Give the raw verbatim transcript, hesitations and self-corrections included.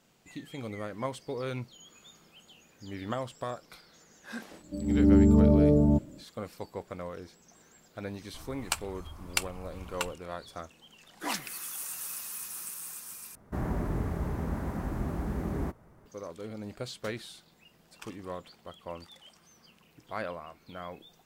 keep your finger on the right mouse button, move your mouse back. You can do it very quickly. It's just going to fuck up, I know it is. And then you just fling it forward when letting go at the right time. But that'll do, and then you press space to put your rod back on. Bite alarm. Now,